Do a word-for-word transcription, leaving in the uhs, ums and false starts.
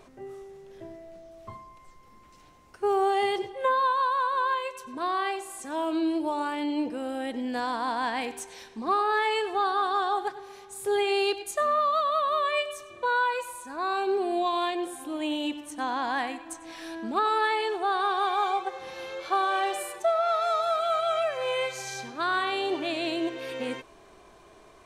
Good night, my someone, good night, my love. Sleep tight, my someone, sleep tight, my love. Our star is shining. It